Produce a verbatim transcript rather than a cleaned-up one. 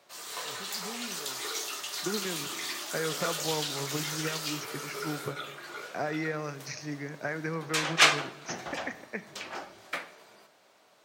Dormindo. Dormindo. Aí eu, tá bom, amor, vou desligar a música, desculpa. Aí ela desliga. Aí eu devolvi o computador.